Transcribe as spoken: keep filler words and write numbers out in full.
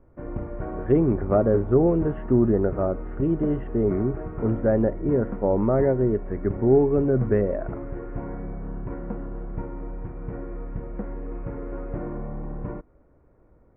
Rinck war der Sohn des Studienrats Friedrich Rinck und seiner Ehefrau Margarete geborene Bär.